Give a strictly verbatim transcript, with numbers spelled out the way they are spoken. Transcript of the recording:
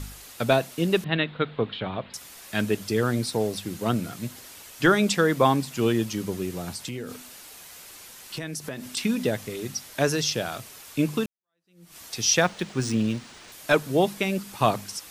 about independent cookbook shops and the daring souls who run them during Cherry Bomb's Julia Jubilee last year. Ken spent two decades as a chef, including rising to chef de cuisine at Wolfgang Puck's